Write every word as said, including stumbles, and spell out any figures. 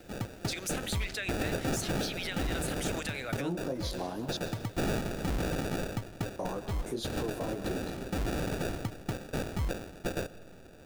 지금 삼십일 장인데 삼십이 장이 아니라 삼십오 장에 가면 baselines. Art is provided.